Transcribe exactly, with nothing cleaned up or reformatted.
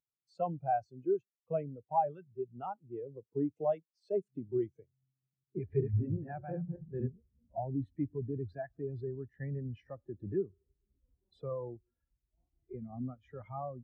Some passengers claim the pilot did not give a pre-flight safety briefing. If it didn't happen, then it, all these people did exactly as they were trained and instructed to do. So, you know, I'm not sure how